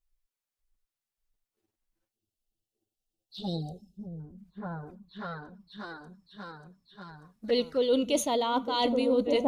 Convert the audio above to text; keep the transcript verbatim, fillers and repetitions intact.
हाँ हाँ हाँ हाँ हाँ हाँ हाँ हाँ बिल्कुल, उनके सलाहकार भी होते